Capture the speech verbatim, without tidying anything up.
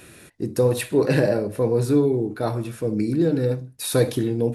Então, tipo, é o famoso carro de família, né? Só que ele não